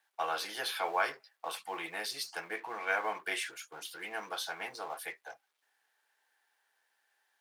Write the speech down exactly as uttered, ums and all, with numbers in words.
A les illes Hawaii, els polinesis també conreaven peixos, construint embassaments a l'efecte.